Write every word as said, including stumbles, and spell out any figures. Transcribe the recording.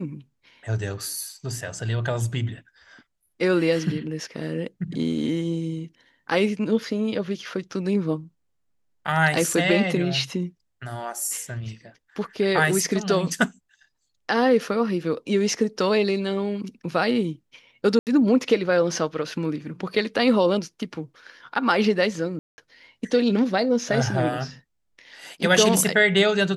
Meu Deus do céu, você leu aquelas bíblias. Eu li as Bíblias, cara, e aí no fim eu vi que foi tudo em vão. Ai, Aí foi bem sério? triste, Nossa, amiga. porque Ai, o sinto escritor. muito. Ai, foi horrível. E o escritor, ele não vai. Eu duvido muito que ele vai lançar o próximo livro, porque ele tá enrolando, tipo, há mais de dez anos. Então ele não vai lançar esse Aham. negócio. Eu acho que ele Então, se perdeu dentro